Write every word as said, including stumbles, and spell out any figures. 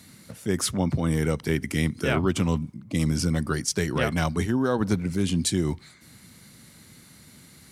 Fix one point eight update. The game, the yeah. original game is in a great state right yeah. now. But here we are with the Division two.